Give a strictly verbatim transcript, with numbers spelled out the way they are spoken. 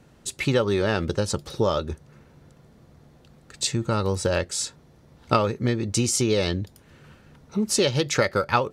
It's P W M, but that's a plug. Two goggles X. Oh, maybe D C N. I don't see a head tracker out